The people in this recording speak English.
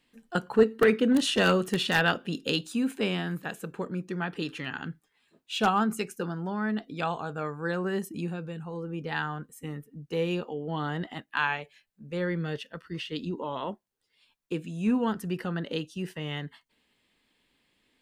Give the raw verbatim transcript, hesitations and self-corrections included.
A quick break in the show to shout out the A Q fans that support me through my Patreon. Sean, Sixto, and Lauren, y'all are the realest. You have been holding me down since day one, and I very much appreciate you all. If you want to become an A Q fan,